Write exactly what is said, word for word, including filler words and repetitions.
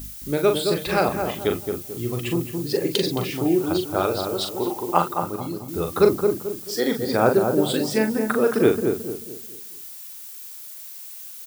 مےٚ گوٚو سٮ۪ٹھاہ مُشکِل یہِ وٕچھُن زِ أکِس مشہوٗر ہسپتالس منٛز کوٚرُکھ اکھ مریض دٲخل صرف زیادٕ پونٛسہٕ زیننہٕ خٲطرٕ